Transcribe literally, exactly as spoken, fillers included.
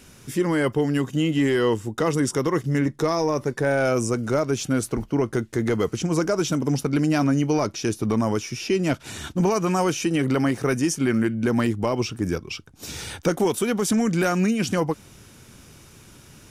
Фильмы, я помню, книги, в каждой из которых мелькала такая загадочная структура, как КГБ. Почему загадочная? Потому что для меня она не была, к счастью, дана в ощущениях, но была дана в ощущениях для моих родителей, для моих бабушек и дедушек. Так вот, судя по всему, для нынешнего поколения